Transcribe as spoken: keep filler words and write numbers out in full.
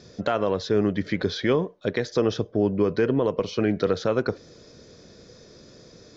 Dada la seva notificació, aquesta no s'ha pogut dur a terme a la persona interessada que